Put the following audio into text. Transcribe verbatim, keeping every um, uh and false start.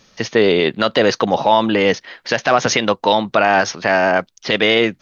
este, no te ves como homeless, o sea, estabas haciendo compras, o sea, se ve